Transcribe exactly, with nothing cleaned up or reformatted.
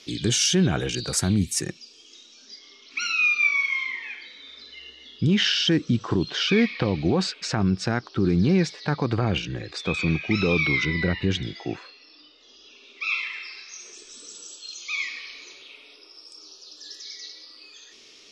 i wyższy należy do samicy. Niższy i krótszy to głos samca, który nie jest tak odważny w stosunku do dużych drapieżników.